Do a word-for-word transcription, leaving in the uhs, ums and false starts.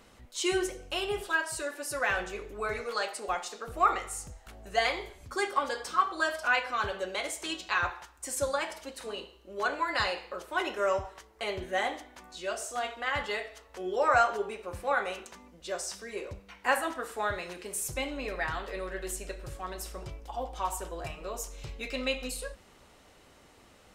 Choose any flat surface around you where you would like to watch the performance. Then, click on the top left icon of the MetaStage app to select between One More Night or Funny Girl, and then, just like magic, Laura will be performing just for you. As I'm performing, you can spin me around in order to see the performance from all possible angles. You can make me super